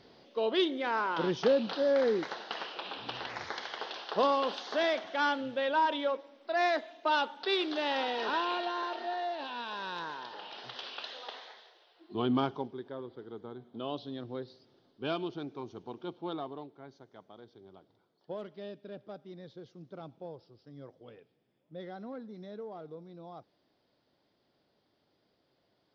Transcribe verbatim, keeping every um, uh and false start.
Coviña. Presente. José Candelario Tres Patines. ¡A la reja! ¿No hay más complicado, secretario? No, señor juez. Veamos entonces, ¿por qué fue la bronca esa que aparece en el acta? Porque Tres Patines es un tramposo, señor juez. Me ganó el dinero al dominó.